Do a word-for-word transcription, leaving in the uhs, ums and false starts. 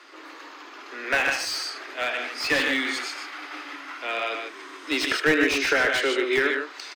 mess. Uh, and you can see I used uh, these cringe tracks over here.